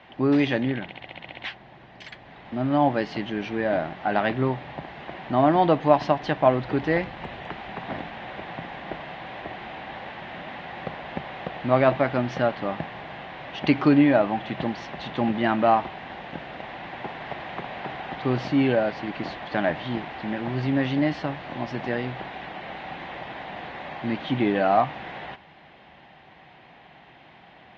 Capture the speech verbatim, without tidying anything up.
Oui, oui, j'annule. Non, non, on va essayer de jouer à, à la réglo. Normalement, on doit pouvoir sortir par l'autre côté. Me regarde pas comme ça, toi. Je t'ai connu avant que tu tombes, tu tombes bien bas. Toi aussi, là, c'est des questions. Putain, la vie. Vous imaginez ça? Comment c'est terrible. Mais qu'il est là.